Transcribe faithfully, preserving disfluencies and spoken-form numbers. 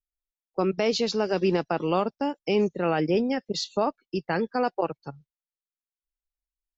Quan veges la gavina per l'horta, entra la llenya, fes foc i tanca la porta.